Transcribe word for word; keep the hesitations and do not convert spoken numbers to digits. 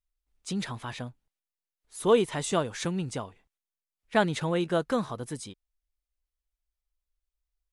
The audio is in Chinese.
经常发生，所以才需要有生命教育，让你成为一个更好的自己。